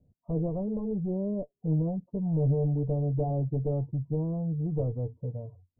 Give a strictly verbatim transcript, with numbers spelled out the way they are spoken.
حاج آقای ما میگه اینا که مهم بودن و درجه دار تو جنگ زود آزاد شدن.